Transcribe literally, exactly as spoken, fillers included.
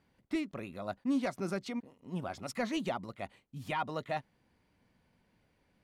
Ты прыгала. Неясно зачем. Неважно, скажи яблоко. Яблоко.